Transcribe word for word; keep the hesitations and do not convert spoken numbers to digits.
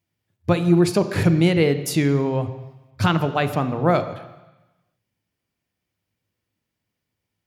but you were still committed to kind of a life on the road.